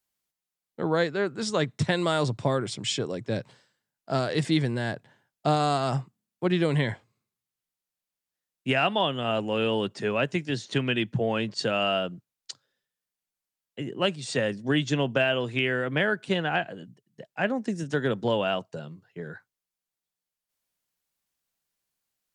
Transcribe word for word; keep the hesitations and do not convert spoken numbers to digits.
They're right there. This is like ten miles apart or some shit like that. Uh, if even that. Uh, what are you doing here? Yeah, I'm on uh, Loyola too. I think there's too many points. Uh, like you said, regional battle here. American, I I don't think that they're going to blow out them here.